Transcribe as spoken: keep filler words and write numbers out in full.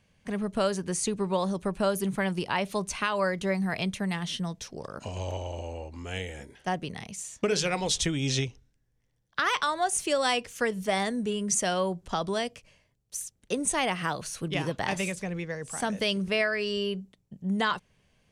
Going to propose at the Super Bowl. He'll propose in front of the Eiffel Tower during her international tour. Oh, man. That'd be nice. But is it almost too easy? I almost feel like for them being so public, inside a house would yeah, be the best. I think it's going to be very private. Something very not